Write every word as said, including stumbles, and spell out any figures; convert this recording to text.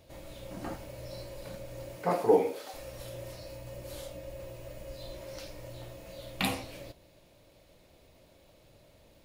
Está pronto.